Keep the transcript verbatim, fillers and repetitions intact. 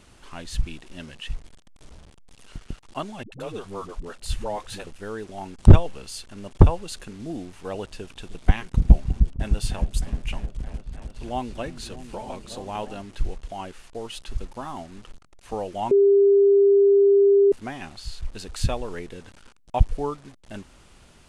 high-speed imaging. Unlike other vertebrates, frogs have a very long pelvis, and the pelvis can move relative to the backbone, and this helps them jump. The long legs of frogs allow them to apply force to the ground, for a long mass is accelerated upward and